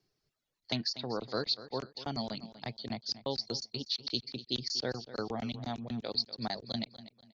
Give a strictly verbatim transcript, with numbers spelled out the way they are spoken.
Thanks to reverse port tunneling, I can expose this H T T P server running on Windows to my Linux.